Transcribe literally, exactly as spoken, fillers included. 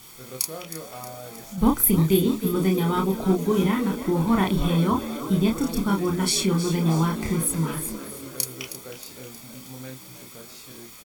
Boxing Day nĩ mũthenya wa gũkũngũĩra na kuohora iheo iria tũtugagwo nacio mũthenya wa Christmas.